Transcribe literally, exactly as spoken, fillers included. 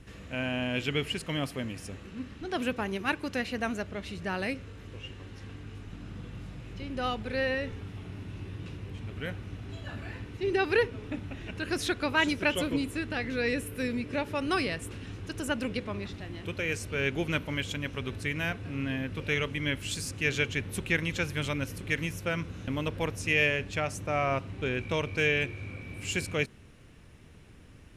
żeby wszystko miało swoje miejsce. No dobrze, panie Marku, to ja się dam zaprosić dalej. Proszę bardzo. Dzień dobry. Dzień dobry. Dzień dobry. Trochę zszokowani pracownicy, także jest mikrofon. No jest. Co to za drugie pomieszczenie? Tutaj jest główne pomieszczenie produkcyjne. Tutaj robimy wszystkie rzeczy cukiernicze związane z cukiernictwem. Monoporcje, ciasta, torty, wszystko jest